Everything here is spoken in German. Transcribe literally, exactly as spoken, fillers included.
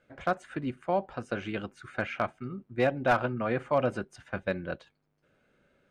Platz für die Vorpassagiere zu verschaffen, werden darin neue Vordersitze verwendet.